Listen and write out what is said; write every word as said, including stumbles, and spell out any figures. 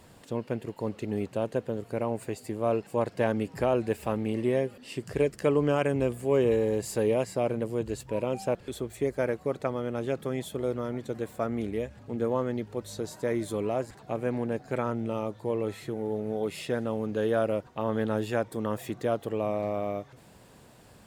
mult pentru continuitate, pentru că era un festival foarte amical, de familie și cred că lumea are nevoie să iasă, are nevoie de speranță. Sub fiecare cort am amenajat o insulă numită de familie, unde oamenii pot să stea izolați. Avem un ecran acolo și o, o scenă unde iară am amenajat un amfiteatru la